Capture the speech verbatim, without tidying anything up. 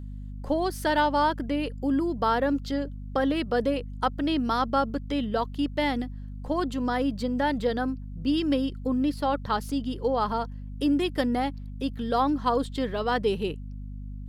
खो सरावाक दे उलु बारम च पले बधे अपने मां बब्ब ते लौह्की भैन खो जुमाई जिंदा जनम बीह् मई उन्नी सौ ठासी गी होआ हा, इं'दे कन्नै इक लान्गहाउस च र'वा दे हे।